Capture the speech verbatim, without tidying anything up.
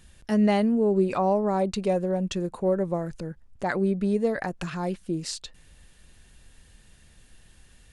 And then will we all ride together unto the court of Arthur, that we be there at the high feast.